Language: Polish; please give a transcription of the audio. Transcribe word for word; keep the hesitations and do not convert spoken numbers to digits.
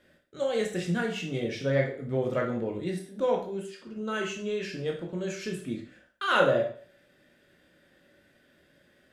No, jesteś najsilniejszy, tak jak było w Dragon Ballu. Jest Goku, jesteś kurde najsilniejszy, nie? Pokonujesz wszystkich. Ale